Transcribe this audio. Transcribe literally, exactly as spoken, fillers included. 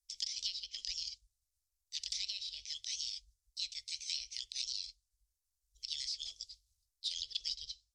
подходящая компания. А подходящая компания – это такая компания, где нас могут чем-нибудь угостить.